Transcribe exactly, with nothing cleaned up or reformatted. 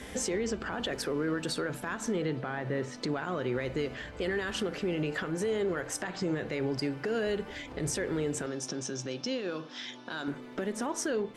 A series of projects where we were just sort of fascinated by this duality, right? The, the international community comes in, we're expecting that they will do good, and certainly in some instances they do. Um, but it's also